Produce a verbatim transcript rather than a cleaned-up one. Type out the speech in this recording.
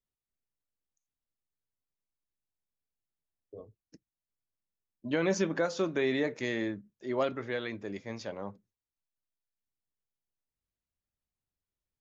Yo en ese caso te diría que igual prefiero la inteligencia, ¿no?